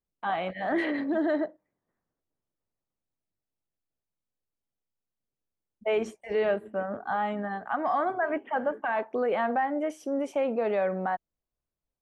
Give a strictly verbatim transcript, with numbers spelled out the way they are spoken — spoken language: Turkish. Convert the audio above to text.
Aynen. Değiştiriyorsun. Aynen. Ama onun da bir tadı farklı. Yani bence şimdi şey görüyorum ben.